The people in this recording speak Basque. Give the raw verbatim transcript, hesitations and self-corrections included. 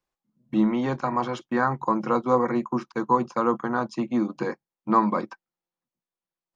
Bi mila eta hamazazpian kontratua berrikusteko itxaropena atxiki dute, nonbait.